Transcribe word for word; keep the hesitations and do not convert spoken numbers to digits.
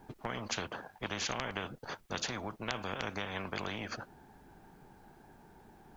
Pointed, he decided that he would never again believe.